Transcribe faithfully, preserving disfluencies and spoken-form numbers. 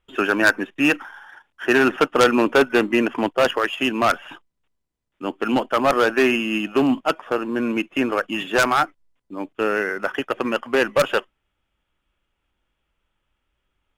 جامعة مستيق خلال الفترة الممتدة بين ثمانية عشر و عشرين مارس. دونك المؤتمر هذا يضم أكثر من مئتين رئيس جامعة. دونك الحقيقة ثم إقبال برشا